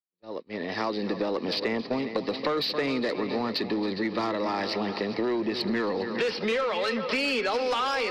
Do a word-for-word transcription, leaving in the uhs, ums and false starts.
development and housing development standpoint, but the first thing that we're going to do is revitalize Lincoln through this mural. This mural, indeed, alive.